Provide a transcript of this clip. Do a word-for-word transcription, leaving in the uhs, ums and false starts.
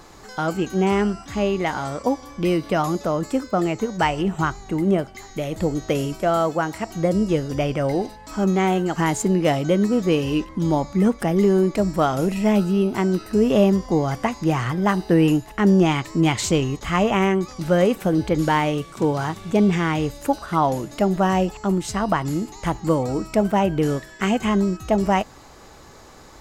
Ở Việt Nam hay là ở Úc đều chọn tổ chức vào ngày thứ Bảy hoặc Chủ nhật để thuận tiện cho quan khách đến dự đầy đủ. Hôm nay Ngọc Hà xin gửi đến quý vị một lớp cải lương trong vở Ra Duyên Anh Cưới Em của tác giả Lam Tuyền, âm nhạc nhạc sĩ Thái An, với phần trình bày của danh hài Phúc Hậu trong vai ông Sáu Bảnh, Thạch Vũ trong vai Được, Ái Thanh trong vai